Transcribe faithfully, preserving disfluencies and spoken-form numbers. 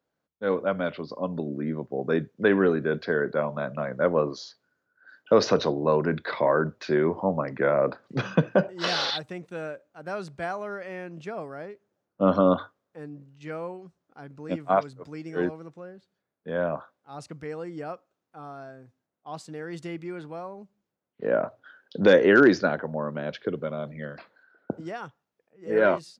No, that match was unbelievable. They they really did tear it down that night. That was that was such a loaded card too. Oh my god. Yeah, I think the uh, that was Balor and Joe, right? Uh huh. And Joe, I believe, was bleeding all over the place. Yeah. Asuka Bayley, yep. Uh, Austin Aries debut as well. Yeah, the Aries Nakamura match could have been on here. Yeah. Aries,